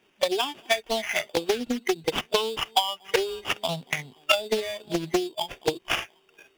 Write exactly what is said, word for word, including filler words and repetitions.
The last title had already been disposed of based on an earlier review of goods.